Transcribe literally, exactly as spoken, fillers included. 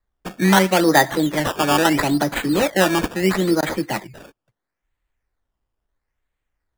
Mai valorats entre els catalans en batxiller o en estudis universitaris.